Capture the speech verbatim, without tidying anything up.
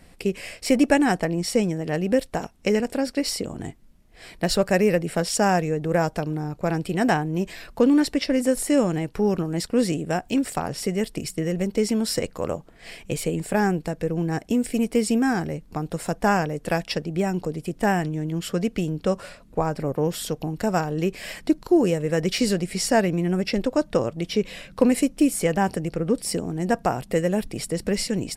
si è dipanata all'insegna della libertà e della trasgressione. La sua carriera di falsario è durata una quarantina d'anni, con una specializzazione, pur non esclusiva, in falsi di artisti del ventesimo secolo, e si è infranta per una infinitesimale quanto fatale traccia di bianco di titanio in un suo dipinto, quadro rosso con cavalli, di cui aveva deciso di fissare il millenovecentoquattordici come fittizia data di produzione da parte dell'artista espressionista.